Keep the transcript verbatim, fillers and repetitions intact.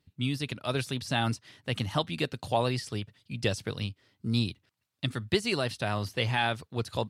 music, and other sleep sounds that can help you get the quality sleep you desperately need. And for busy lifestyles, they have what's called